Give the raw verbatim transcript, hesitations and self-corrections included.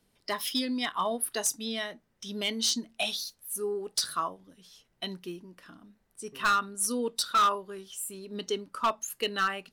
Da fiel mir auf, dass mir die Menschen echt so traurig entgegenkamen. Sie kamen so traurig, sie mit dem Kopf geneigt,